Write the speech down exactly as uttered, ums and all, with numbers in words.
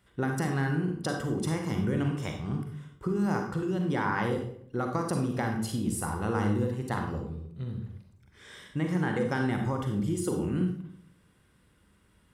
หลังจากนั้นจะถูกแช่แข็งด้วยน้ำแข็งเพื่อเคลื่อนย้ายแล้วก็จะมีการฉีดสารละลายเลือดให้จางลงในขณะเดียวกันเนี่ยพอถึงที่ศูนย์